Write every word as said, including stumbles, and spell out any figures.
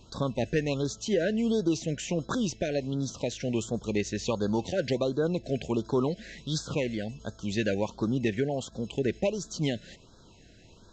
Trump a peine investi à annuler des sanctions prises par l'administration de son prédécesseur démocrate Joe Biden contre les colons israéliens accusés d'avoir commis des violences contre des Palestiniens.